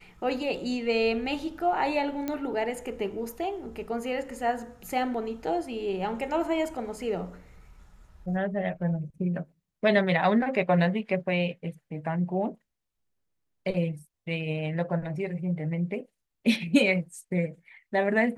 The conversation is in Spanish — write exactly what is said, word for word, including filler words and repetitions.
Oye, ¿y de México hay algunos lugares que te gusten, que consideres que seas- sean bonitos y aunque no los hayas conocido? No los había conocido. Bueno, mira, uno que conocí que fue este Cancún, este, lo conocí recientemente. Y este, la verdad